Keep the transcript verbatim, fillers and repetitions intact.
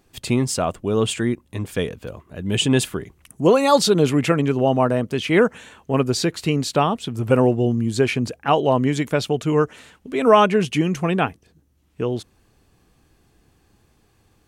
fifteen South Willow Street in Fayetteville. Admission is free. Willie Nelson is returning to the Walmart Amp this year. One of the sixteen stops of the Venerable Musicians Outlaw Music Festival Tour will be in Rogers June twenty-ninth. He'll